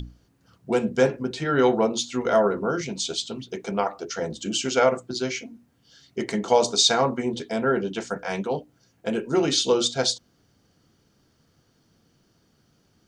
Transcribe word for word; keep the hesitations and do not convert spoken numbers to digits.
When bent material runs through our immersion systems, it can knock the transducers out of position, it can cause the sound beam to enter at a different angle, and it really slows testing.